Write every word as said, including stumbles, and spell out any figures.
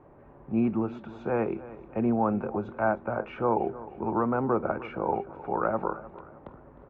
Needless to say, anyone that was at that show will remember that show forever.